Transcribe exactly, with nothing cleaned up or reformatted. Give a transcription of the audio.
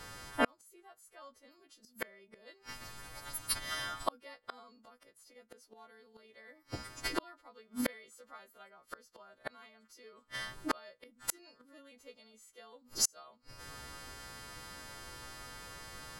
I don't see that skeleton, which is very good. I'll get um, buckets to get this water later. People are probably very surprised that I got first blood, and I am too, but it didn't really take any skill, so...